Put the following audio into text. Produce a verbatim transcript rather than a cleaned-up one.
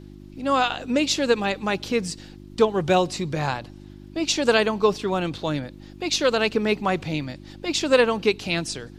You know, uh, make sure that my, my kids don't rebel too bad. Make sure that I don't go through unemployment. Make sure that I can make my payment. Make sure that I don't get cancer.